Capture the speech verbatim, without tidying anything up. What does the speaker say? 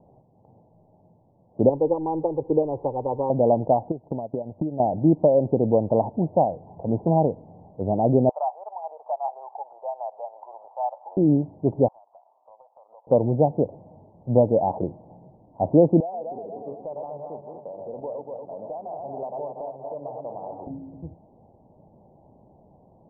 Sidang P K mantan Presiden S K Kapal dalam kasus kematian Vina di P N Cirebon telah usai Kamis kemarin dengan agenda terakhir menghadirkan ahli hukum pidana dan guru besar U I Yogyakarta, Profesor Doktor Muzakir sebagai ahli. Hasil sidang diputuskan langsung P N Cirebon rencana akan dilaporkan ke Mahkamah Agung.